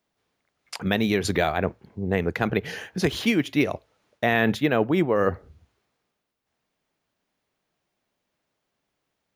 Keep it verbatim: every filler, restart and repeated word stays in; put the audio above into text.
many years ago. I don't name the company. It was a huge deal. And, you know, we were